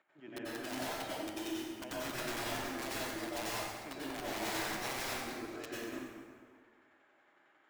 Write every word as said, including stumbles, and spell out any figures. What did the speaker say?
อยู่ในนั้น